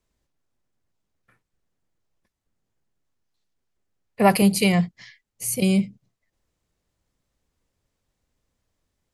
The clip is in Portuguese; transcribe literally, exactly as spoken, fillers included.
Pela quentinha. Sim.